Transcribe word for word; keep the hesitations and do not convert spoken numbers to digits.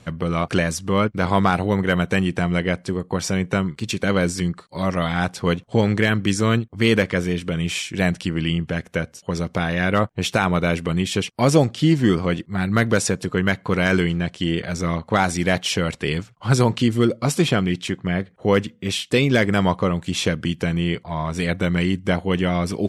ebből a classből, de ha már Holmgremet ennyit emlegettük, akkor szerintem kicsit evezzünk arra át, hogy Holmgren bizony védekezésben is rendkívüli impactet hoz a pályára, és támadásban is, és azon kívül, hogy már megbeszéltük, hogy mekkora előny neki ez a kvázi redshirt év, azon kívül azt is említsük meg, hogy, és tényleg nem akarom kisebbíteni az érdemeit, de hogy az